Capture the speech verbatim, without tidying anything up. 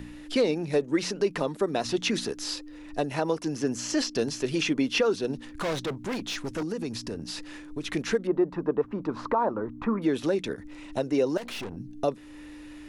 King had recently come from Massachusetts, and Hamilton's insistence that he should be chosen caused a breach with the Livingstons, which contributed to the defeat of Schuyler two years later and the election of